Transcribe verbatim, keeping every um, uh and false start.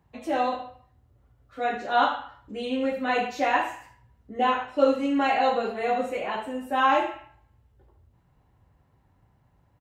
Tilt, crunch up, leading with my chest, not closing my elbows. My elbows stay out to the side.